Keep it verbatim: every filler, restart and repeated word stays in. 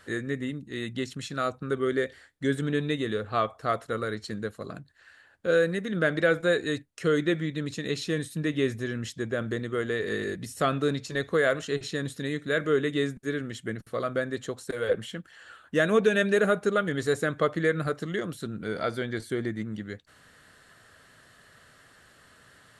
e, ne diyeyim, e, geçmişin altında böyle gözümün önüne geliyor ha- hatıralar içinde falan. E, ne bileyim, ben biraz da e, köyde büyüdüğüm için eşeğin üstünde gezdirirmiş dedem beni, böyle e, bir sandığın içine koyarmış, eşeğin üstüne yükler, böyle gezdirirmiş beni falan, ben de çok severmişim. Yani o dönemleri hatırlamıyorum. Mesela sen papilerini hatırlıyor musun, e, az önce söylediğin gibi?